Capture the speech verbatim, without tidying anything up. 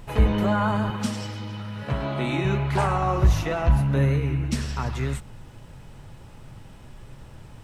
You call the shots, babe. I just